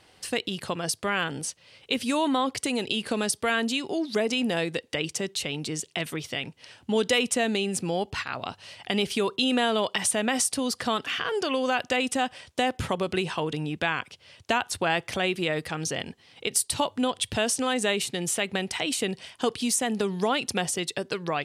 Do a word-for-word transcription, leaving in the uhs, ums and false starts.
for e-commerce brands. If you're marketing an e-commerce brand, you already know that data changes everything. More data means more power. And if your email or S M S tools can't handle all that data, they're probably holding you back. That's where Klaviyo comes in. Its top-notch personalization and segmentation help you send the right message at the right